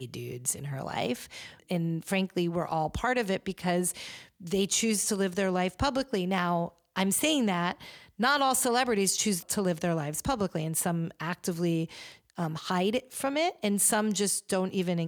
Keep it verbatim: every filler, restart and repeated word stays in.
dudes in her life. And frankly, we're all part of it because they choose to live their life publicly. Now, I'm saying that not all celebrities choose to live their lives publicly, and some actively um, hide from it, and some just don't even